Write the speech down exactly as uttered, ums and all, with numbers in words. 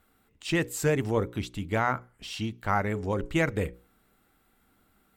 Ce țări vor câștiga și care vor pierde?